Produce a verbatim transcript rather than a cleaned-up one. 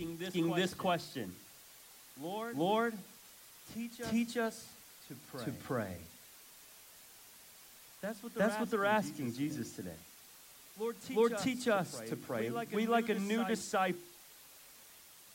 this, question. this question. Lord, Lord, teach us, teach us to pray. To pray. That's what they're, That's asking, what they're asking Jesus, Jesus today. Lord, teach, Lord, us, teach us to pray. To pray. We like a, we new, like a new disciple.